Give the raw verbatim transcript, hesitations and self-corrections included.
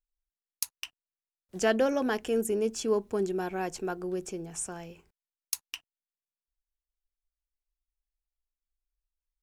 Jadolo Mackenzie ne chiwo puonj marach mag weche Nyasaye.